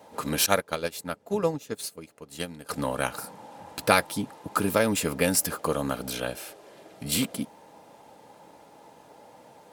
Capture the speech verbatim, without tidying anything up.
Myszarka leśna kulą się w swoich podziemnych norach. Ptaki ukrywają się w gęstych koronach drzew. Dziki